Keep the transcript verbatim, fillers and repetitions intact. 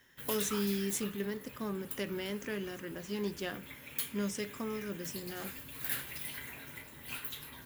o si simplemente como meterme dentro de la relación y ya. No sé cómo solucionar.